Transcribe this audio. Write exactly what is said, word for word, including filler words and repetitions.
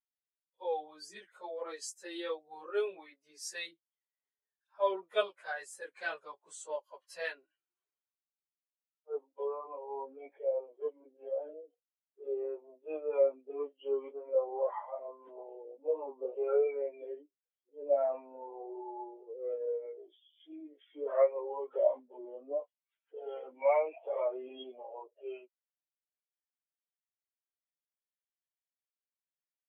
oo wasiirka waraystay ugu horreyn weydiisay howlgalka ay sarkaalka ku soo qabteen. badan oo ninkaan ka mid yahay muddadaan daba joognana waxaanu marwalba raadinaynay inaanu si fiican uga gacan budano maanta ayay noqotay